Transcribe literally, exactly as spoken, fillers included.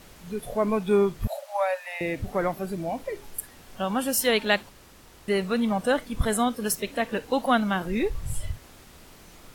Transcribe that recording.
deux trois mots de pourquoi elle est, pourquoi elle est en face de moi en fait. Alors moi je suis avec la des bonimenteurs qui présentent le spectacle Au coin de ma rue.